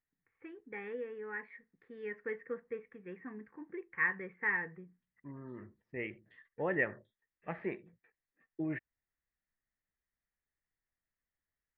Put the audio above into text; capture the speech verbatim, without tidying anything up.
Sem ideia, eu acho que as coisas que eu pesquisei são muito complicadas, sabe? Hum, sei. Olha, assim, os